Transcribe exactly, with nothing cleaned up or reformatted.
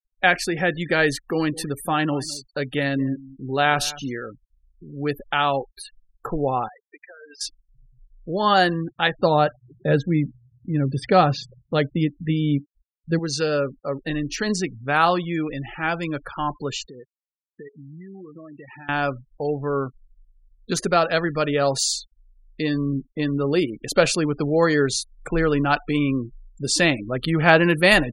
actually had you guys going to the finals again last year without Kawhi. Because, one, I thought, as we you know discussed, like the the there was a, a an intrinsic value in having accomplished it that you were going to have over just about everybody else in in the league, especially with the Warriors clearly not being the same. Like, you had an advantage